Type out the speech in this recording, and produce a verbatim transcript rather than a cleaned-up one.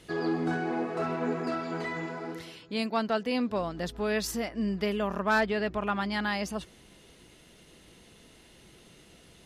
Y en cuanto al tiempo, después del orvallo de por la mañana, esas